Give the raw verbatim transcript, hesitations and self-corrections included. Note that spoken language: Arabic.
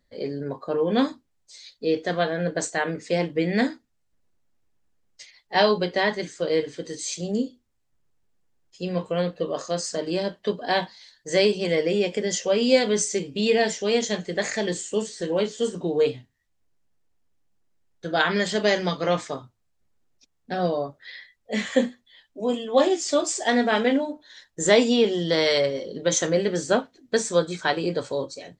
المكرونة. إيه، طبعا انا بستعمل فيها البنة او بتاعة الف... الفوتوتشيني. في مكرونة بتبقى خاصة ليها، بتبقى زي هلالية كده شوية بس كبيرة شوية عشان تدخل الصوص الوايت صوص جواها، تبقى عاملة شبه المجرفة. اه. والوايت صوص انا بعمله زي ال- البشاميل بالظبط، بس بضيف عليه اضافات يعني.